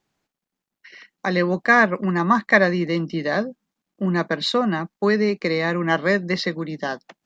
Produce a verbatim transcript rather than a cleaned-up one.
Al evocar una máscara de identidad, una persona puede crear una red de seguridad.